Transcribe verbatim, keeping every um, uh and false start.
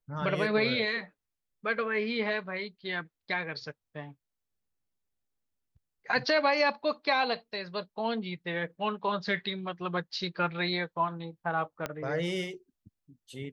हाँ बट ये भाई तो है। वही है। बट वही है भाई कि अब क्या कर सकते हैं। अच्छा भाई, आपको क्या लगता है इस बार कौन जीतेगा? कौन कौन सी टीम मतलब अच्छी कर रही है, कौन नहीं खराब कर रही है? भाई